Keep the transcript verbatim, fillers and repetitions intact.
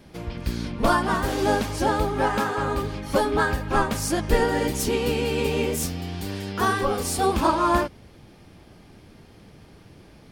While I looked around for my possibilities, I was so hard.